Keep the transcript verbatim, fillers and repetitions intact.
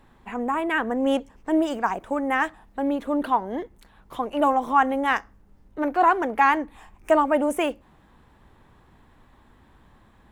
ทำได้นะมันมีมันมีอีกหลายทุนนะมันมีทุนของของอีกโรงละครนึงอ่ะมันก็รับเหมือนกันแกลองไปดูสิ